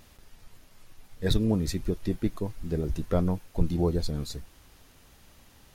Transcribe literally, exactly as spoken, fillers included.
Es un municipio típico del altiplano cundiboyacense.